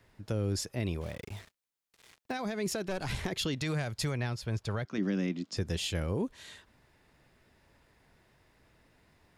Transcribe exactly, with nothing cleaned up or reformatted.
those anyway. Now, having said that, I actually do have two announcements directly related to the show.